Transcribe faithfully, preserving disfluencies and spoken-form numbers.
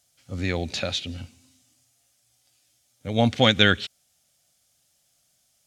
of the Old Testament. At one point, they're